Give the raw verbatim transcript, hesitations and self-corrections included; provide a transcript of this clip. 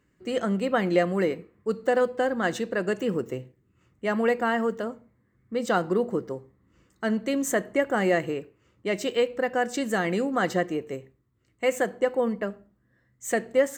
ती अंगी बांधल्यामुळे उत्तरोत्तर माझी प्रगती होते. यामुळे काय होतं? मी जागरूक होतो. अंतिम सत्य काय आहे याची एक प्रकारची जाणीव माझ्यात येते. हे सत्य कोणतं? सत्य